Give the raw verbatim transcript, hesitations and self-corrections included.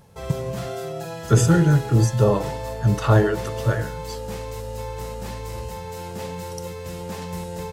The third act was dull and tired the players.